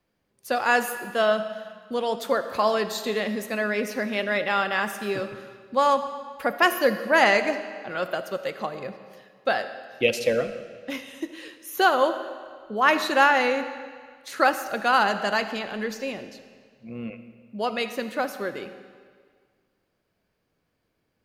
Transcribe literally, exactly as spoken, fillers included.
So as the little twerp college student who's going to raise her hand right now and ask you, well, Professor Greg, I don't know if that's what they call you, but... Yes, Tara? So, why should I trust a God that I can't understand? Mm. What makes him trustworthy?